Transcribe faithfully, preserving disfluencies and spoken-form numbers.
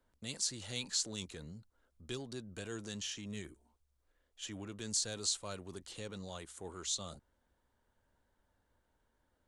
Nancy Hanks Lincoln builded better than she knew. She would have been satisfied with a cabin life for her son.